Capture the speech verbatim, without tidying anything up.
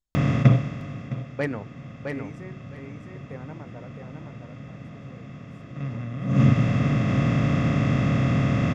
Bueno, bueno. Te dicen, te dicen, te van a mandar, te van a mandar al país.